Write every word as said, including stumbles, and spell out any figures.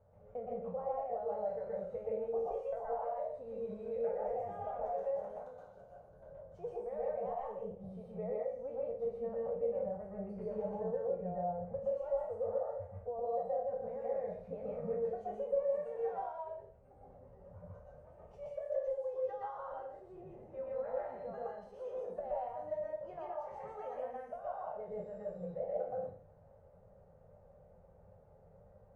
and, and quiet while I crochet or watch T V or she's very happy. She's very sweet, but she's not big enough for me to be a mobility dog. But she likes to work. Well, that doesn't matter. She can't do it. But she's a sweet dog. She's such a sweet dog. You're right. But she's bad. And then, you know, she's really a nice dog. It just doesn't fit.